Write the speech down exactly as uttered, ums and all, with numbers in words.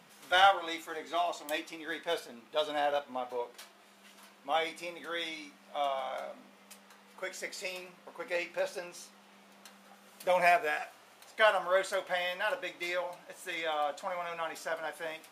valve relief for an exhaust on an eighteen degree piston doesn't add up in my book. My eighteen degree uh, quick sixteen or quick eight pistons don't have that. It's got a Moroso pan, not a big deal. It's the uh, twenty-one oh ninety-seven, I think.